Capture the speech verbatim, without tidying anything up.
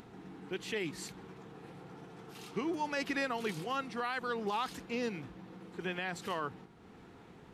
the chase. Who will make it in? Only one driver locked in to the NASCAR